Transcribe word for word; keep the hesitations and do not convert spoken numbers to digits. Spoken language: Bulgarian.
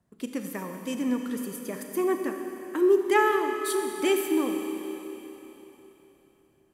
Ките в залата и да не украси с тях сцената? Ами да, чудесно!